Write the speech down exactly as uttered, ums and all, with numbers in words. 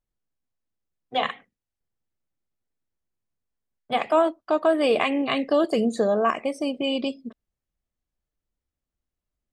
Dạ, dạ có có có gì anh anh cứ chỉnh sửa lại cái xê vê đi.